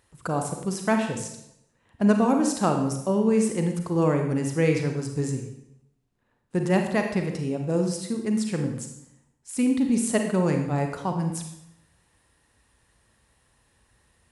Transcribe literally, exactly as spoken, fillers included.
of gossip was freshest, and the barber's tongue was always in its glory when his razor was busy. The deft activity of those two instruments seemed to be set going by a common